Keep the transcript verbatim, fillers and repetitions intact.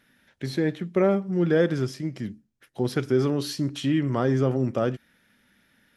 Principalmente para mulheres, assim, que com certeza vão se sentir mais à vontade